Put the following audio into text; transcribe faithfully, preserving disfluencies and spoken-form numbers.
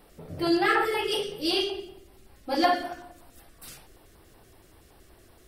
तुलना करें कि एक मतलब